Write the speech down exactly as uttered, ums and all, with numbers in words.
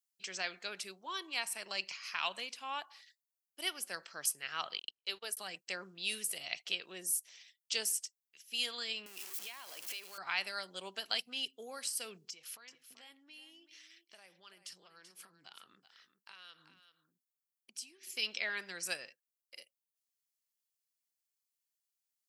teachers I would go to, one, yes, I liked how they taught, but it was their personality. It was like their music. It was just feeling, yeah, like they were either a little bit like me or so different than me that I wanted to learn from them. Um, do you think, Erin, there's a